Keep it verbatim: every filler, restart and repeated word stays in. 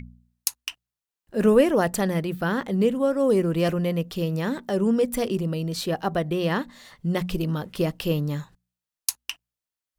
Rũĩ rwa Tana River nĩruo rũĩ rũrĩa rũnene Kenya rumĩte irĩma-inĩ cia Aberdare na kĩrĩma kĩa Kenya.